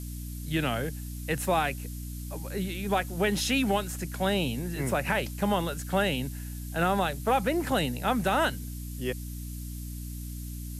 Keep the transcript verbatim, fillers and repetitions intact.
you know, it's like, you, like when she wants to clean, it's mm. like, hey, come on, let's clean. And I'm like, but I've been cleaning. I'm done. Yeah.